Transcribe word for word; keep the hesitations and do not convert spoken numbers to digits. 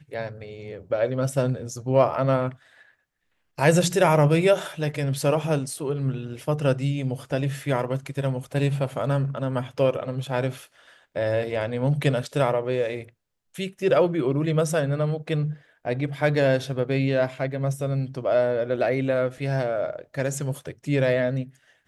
يعني بقالي مثلا اسبوع انا عايز اشتري عربية، لكن بصراحة السوق الم- الفترة دي مختلف، في عربيات كتيرة مختلفة، فانا انا محتار، انا مش عارف. آه يعني ممكن اشتري عربية ايه؟ في كتير قوي بيقولوا لي مثلا ان انا ممكن اجيب حاجة شبابية، حاجة مثلا تبقى للعيلة، فيها كراسي مخت كتيرة يعني.